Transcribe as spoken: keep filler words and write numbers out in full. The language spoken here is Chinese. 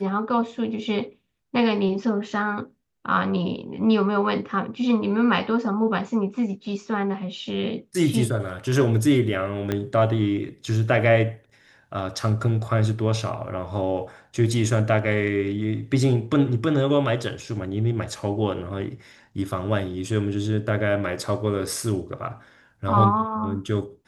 然后告诉就是那个零售商啊，你你有没有问他，就是你们买多少木板是你自己计算的还是自己计算的，就是我们自己量，我们到底就是大概呃长跟宽是多少，然后就计算大概，毕竟不你不能够买整数嘛，你得买超过，然后以防万一，所以我们就是大概买超过了四五个吧，然后嗯哦就